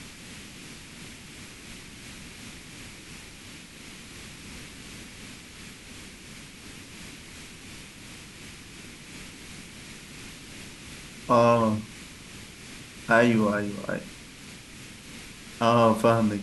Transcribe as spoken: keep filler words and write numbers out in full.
اه، ايوه ايوه ايوه. اه فاهمك.